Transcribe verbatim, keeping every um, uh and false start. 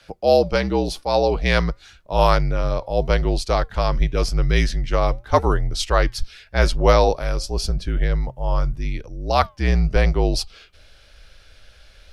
All Bengals. Follow him on uh, all bengals dot com. He does an amazing job covering the Stripes, as well as listen to him on the Locked In Bengals